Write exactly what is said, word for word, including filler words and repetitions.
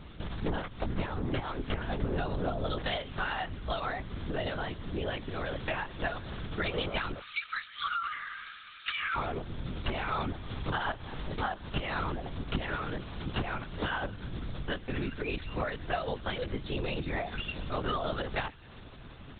down, down, down. I would go a little bit uh, slower, because I don't like, we like to go really fast. So bring it down super slow. Down, down, up, up, down, down, down, up. That's going to be for each chord, so we'll play with the G major. We'll go a little bit fast.